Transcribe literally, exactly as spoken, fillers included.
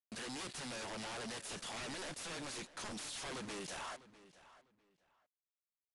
Trainierte neuronale Netze träumen, erzeugen sie kunstvolle Bilder.